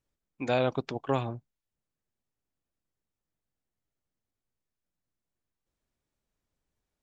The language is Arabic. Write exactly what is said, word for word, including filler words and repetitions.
ده انا كنت بكرهها.